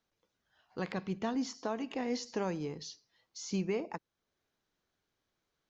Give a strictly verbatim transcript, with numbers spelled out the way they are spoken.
La capital històrica és Troyes, si bé actualment és Samos.